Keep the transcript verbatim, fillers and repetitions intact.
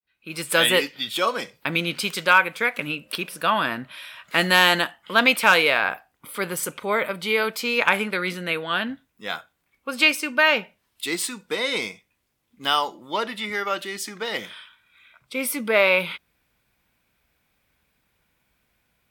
He just does it. You show me. I mean, you teach a dog a trick and he keeps going. And then, let me tell you, for the support of G O T, I think the reason they won yeah. was J-Sub-Bay. J-Sub-Bay. Now, what did you hear about J-Sub-Bay? J-Sub-Bay.